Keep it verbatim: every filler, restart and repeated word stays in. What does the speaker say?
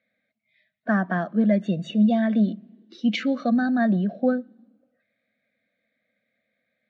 爸爸为了减轻压力，提出和妈妈离婚。